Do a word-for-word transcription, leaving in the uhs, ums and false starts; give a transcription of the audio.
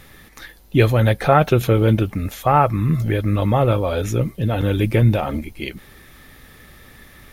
Die auf einer Karte verwendeten Farben werden normalerweise in einer Legende angegeben.